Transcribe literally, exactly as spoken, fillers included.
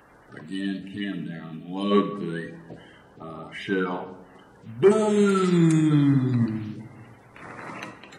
Again, cam down, load the uh, shell. Boom!